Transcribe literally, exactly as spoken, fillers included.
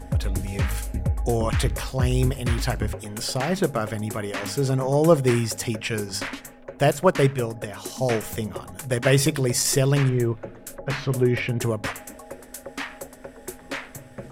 to live or to claim any type of insight above anybody else's. And all of these teachers, that's what they build their whole thing on. They're basically selling you a solution to a